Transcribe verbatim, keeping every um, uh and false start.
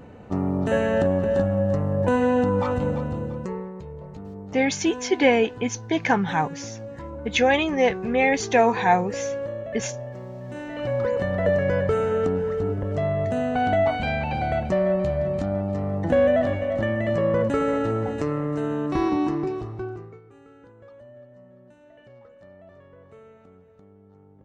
Their seat today is Bickham House. Adjoining the Maristow House is